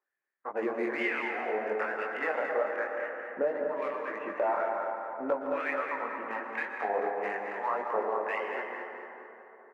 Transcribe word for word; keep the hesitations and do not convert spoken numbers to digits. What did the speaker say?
donde ellos vivían o en el planeta Tierra. Entonces, no hay ningún lugar donde visitar, no puedo ir a otro continente porque no hay por dónde ir.